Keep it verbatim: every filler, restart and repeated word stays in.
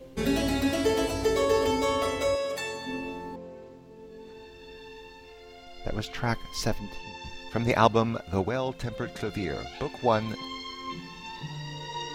That was track seventeen from the album The Well-Tempered Clavier, Book one,